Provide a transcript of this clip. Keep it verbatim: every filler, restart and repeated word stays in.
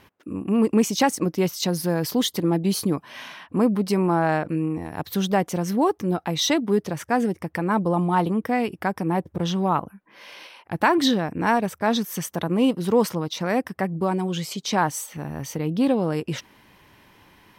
Мы, мы сейчас, вот я сейчас слушателям объясню, мы будем э, обсуждать развод, но Айше будет рассказывать, как она была маленькая и как она это проживала. А также она расскажет со стороны взрослого человека, как бы она уже сейчас э, среагировала и